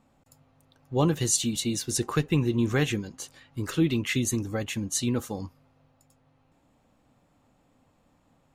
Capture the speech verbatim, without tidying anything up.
One of his duties was equipping the new regiment, including choosing the regiment's uniform.